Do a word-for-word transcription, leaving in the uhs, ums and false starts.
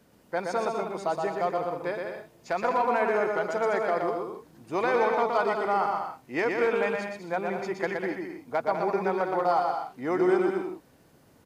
పెన్షన్ల పెంపు సాధ్యం కాదనుకుంటే చంద్రబాబు నాయుడు గారు పెన్షన్లే కాదు జూలై ఒకటో తారీఖున ఏప్రిల్ నెల నుంచి కలిపి గత మూడు నెలలకు కూడా ఏడు వేలు